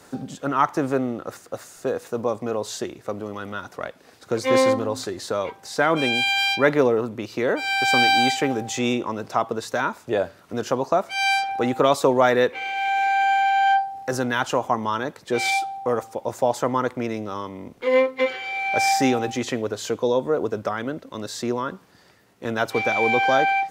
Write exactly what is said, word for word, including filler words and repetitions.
An octave and a, a fifth above middle C, if I'm doing my math right. Because this is middle C. So sounding regular would be here, just on the E string, the G on the top of the staff, yeah, and the treble clef. But you could also write it as a natural harmonic, just or a, a false harmonic, meaning um, a C on the G string with a circle over it, with a diamond on the C line, and that's what that would look like.